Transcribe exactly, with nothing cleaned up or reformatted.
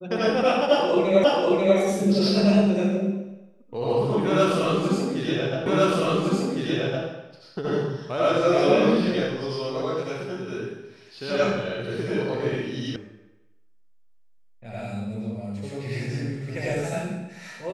O kadar, o kadar sıkıntı. O, o kadar şanslısın ki ya. O kadar şanslısın ki ya. Hayır sen anlamışsın ya. Bunu zorlamak kadar de şey yapma yani. O kadar iyi. Ya anladım abi. Çok kötü. Ya sen